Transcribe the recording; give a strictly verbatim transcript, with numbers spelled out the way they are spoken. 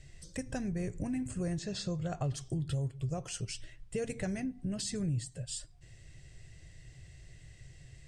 Té també una influència sobre els ultraortodoxos, teòricament no sionistes.